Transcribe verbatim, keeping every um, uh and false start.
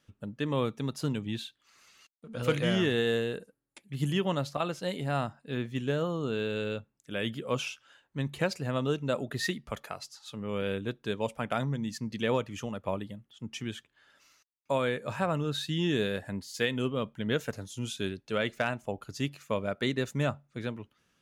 Men det må, det må tiden jo vise. Hvad For lige, øh, vi kan lige runde Astralis af her. Øh, vi lavede, øh, eller ikke os, men Kastle, han var med i den der O K C podcast, som jo er lidt øh, vores pendant, men i sådan de lavere divisioner i Powerligaen, sådan typisk. Og, øh, og her var han ude at sige, øh, han sagde noget med at blive med, for at han synes, øh, det var ikke fair, han får kritik for at være B D F mere, for eksempel.